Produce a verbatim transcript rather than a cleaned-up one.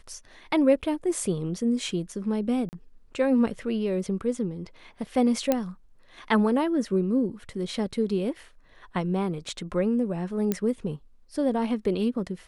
and ripped out the seams in the sheets of my bed during my three years' imprisonment at Fenestrelle, and when I was removed to the Chateau d'If, I managed to bring the ravelings with me, so that I have been able to